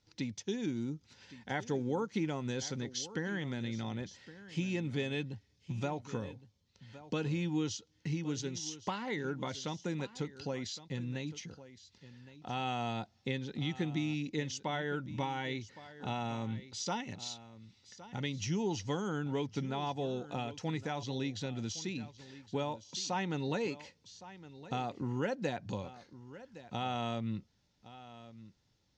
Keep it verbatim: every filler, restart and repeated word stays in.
fifty-two, after working on this and experimenting on it, he invented Velcro. But he was he was inspired by something that took place in nature. Uh, and you can be inspired by um, science. I mean, Jules Verne wrote the novel uh, twenty thousand Leagues Under the Sea. Well, Simon Lake uh, read that book. Um,